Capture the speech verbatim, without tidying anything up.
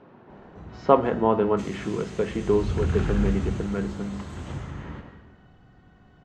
Some had more than one issue, especially those who had taken many different medicines.